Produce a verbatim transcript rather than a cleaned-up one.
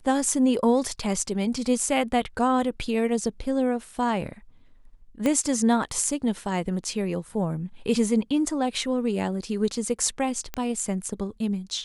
Thus in the Old Testament it is said that God appeared as a pillar of fire. This does not signify the material form. It is an intellectual reality which is expressed by a sensible image.